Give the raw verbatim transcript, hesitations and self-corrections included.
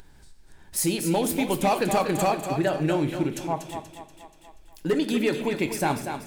See, See most people talk and talk and talk, talk without knowing who to talk to. Let me give you a quick example.